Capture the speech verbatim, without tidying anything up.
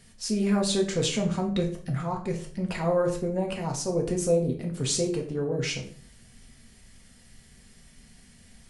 See how Sir Tristram hunteth and hawketh and cowereth within a castle with his lady, and forsaketh your worship.